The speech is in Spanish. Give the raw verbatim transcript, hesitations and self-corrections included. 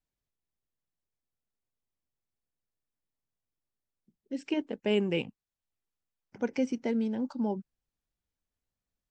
Es que depende, porque si terminan como